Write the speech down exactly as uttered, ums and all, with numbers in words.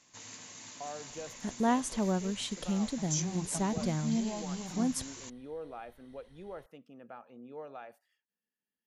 are just... At last, however, she came to them and sat down. Once in your life and what you are thinking about in your life,